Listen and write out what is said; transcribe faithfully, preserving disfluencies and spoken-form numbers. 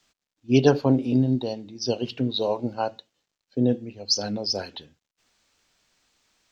Jeder von Ihnen, der in dieser Richtung Sorgen hat, findet mich auf seiner Seite.